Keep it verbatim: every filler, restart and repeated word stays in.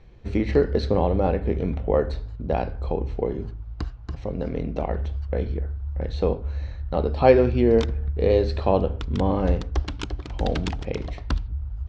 feature, it's going to automatically import that code for you from the main Dart right here, right? So now the title here is called My Home Page.